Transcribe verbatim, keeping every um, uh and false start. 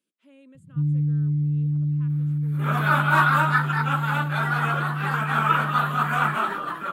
Hey, Miss Nofziger, we have a package for you.